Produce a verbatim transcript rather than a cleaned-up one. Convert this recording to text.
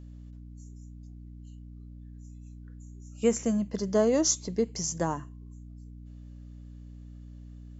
если не передаешь тебе пизда